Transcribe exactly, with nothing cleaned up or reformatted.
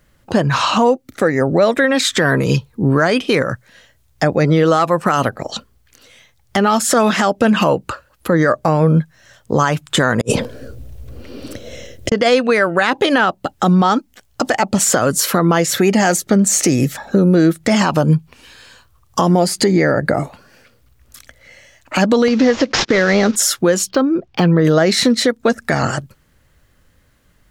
and hope for your wilderness journey right here at When You Love a Prodigal. And also help and hope for your own life journey. Today we are wrapping up a month of episodes from my sweet husband, Steve, who moved to heaven almost a year ago. I believe his experience, wisdom, and relationship with God